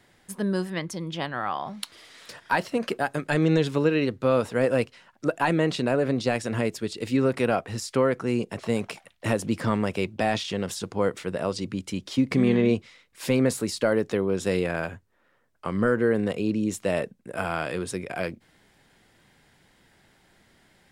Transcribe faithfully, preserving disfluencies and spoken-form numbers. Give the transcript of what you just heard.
the movement in general? I think, I mean, there's validity to both, right? Like I mentioned, I live in Jackson Heights, which if you look it up, historically, I think has become like a bastion of support for the L G B T Q community. Mm-hmm. Famously started, there was a uh, a murder in the eighties that uh, it was a, a